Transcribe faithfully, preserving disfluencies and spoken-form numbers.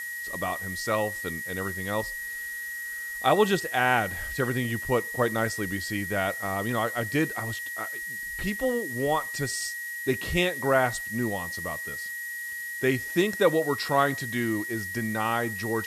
about himself and, and everything else. I will just add to everything you put quite nicely, B C, that, um, you know, I, I did, I was, I, people want to, they can't grasp nuance about this. They think that what we're trying to do is deny George